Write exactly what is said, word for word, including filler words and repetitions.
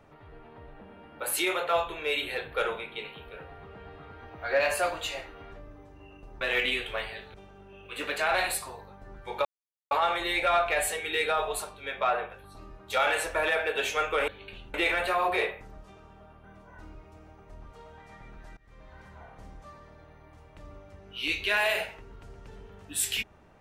बस ये बताओ तुम मेरी हेल्प करोगे कि नहीं करोगे? अगर ऐसा कुछ है मैं रेडी हूँ तुम्हारी हेल्प। मुझे बचाना किसको होगा, वो कहाँ मिलेगा, कैसे मिलेगा, वो सब तुम्हें बाद में पता चलेगा। जाने से पहले अपने दुश्मन को नहीं देखना चाहोगे? ये क्या है? इसकी